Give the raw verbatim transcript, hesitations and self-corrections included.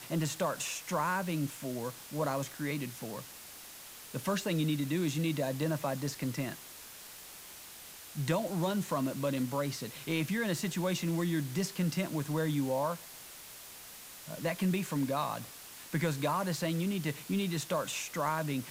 and to start striving for what I was created for, the first thing you need to do is you need to identify discontent. Don't run from it, but embrace it. If you're in a situation where you're discontent with where you are, uh, that can be from God. Because God is saying you need to, you need to start striving